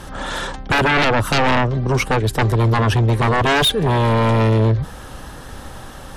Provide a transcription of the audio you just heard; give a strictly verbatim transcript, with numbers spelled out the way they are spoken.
pero la bajada brusca que están teniendo los indicadores eh,